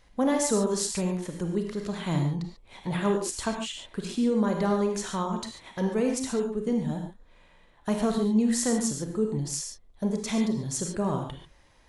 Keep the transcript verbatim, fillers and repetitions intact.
When I saw the strength of the weak little hand, and how its touch could heal my darling's heart and raised hope within her, I felt a new sense of the goodness and the tenderness of God.